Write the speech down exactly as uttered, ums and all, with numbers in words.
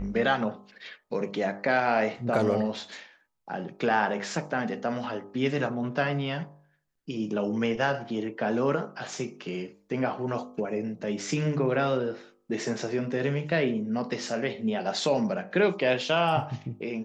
en verano, porque acá Un calor. estamos al, claro, exactamente, estamos al pie de la montaña y la humedad y el calor hace que tengas unos cuarenta y cinco grados de, de sensación térmica y no te salves ni a la sombra. Creo que allá en